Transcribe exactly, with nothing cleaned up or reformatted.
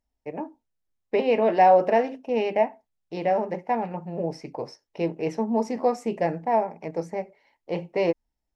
que no. Pero la otra disquera era donde estaban los músicos, que esos músicos sí cantaban. Entonces, este,